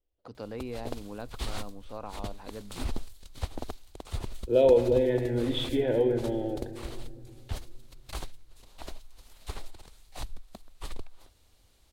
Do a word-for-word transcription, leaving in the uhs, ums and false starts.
قتالية يعني، ملاكمة، مصارعة، الحاجات دي؟ لا والله يعني ماليش فيها قوي انا.